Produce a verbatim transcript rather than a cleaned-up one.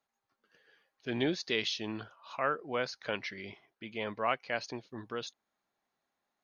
The news station Heart West Country began broadcasting from Bristol.